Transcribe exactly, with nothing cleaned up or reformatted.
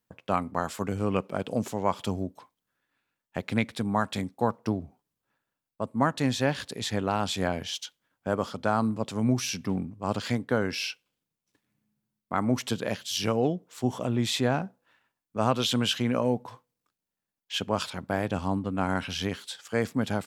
dankbaar voor de hulp uit onverwachte hoek. Hij knikte Martin kort toe. Wat Martin zegt is helaas juist. We hebben gedaan wat we moesten doen. We hadden geen keus. Maar moest het echt zo? Vroeg Alicia. We hadden ze misschien ook. Ze bracht haar beide handen naar haar gezicht, wreef met haar